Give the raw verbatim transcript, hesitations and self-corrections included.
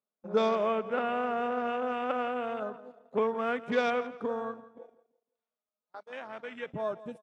دادم کمکم کن. همه همه یه پارچه